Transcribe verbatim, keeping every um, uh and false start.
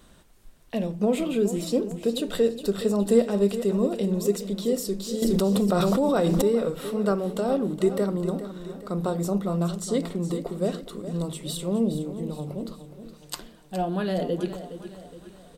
Alors bonjour Joséphine, peux-tu pré- te présenter avec tes mots et nous expliquer ce qui, dans ton parcours, a été euh, fondamental ou déterminant, comme par exemple un article, une découverte, une intuition ou une rencontre? Alors moi, la, la découverte...